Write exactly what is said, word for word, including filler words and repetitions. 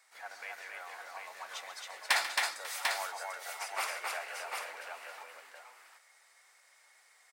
kind of made their own on the one chance chance as hard as I